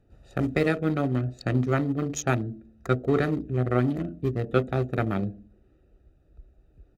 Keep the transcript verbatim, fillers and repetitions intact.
Sant Pere bon home, Sant Joan bon sant, que curen la ronya i de tot altre mal.